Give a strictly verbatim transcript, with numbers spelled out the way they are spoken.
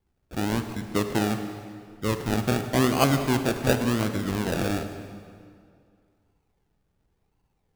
Jag tror, jag tror, jag vill aldrig få på problemet i grunden.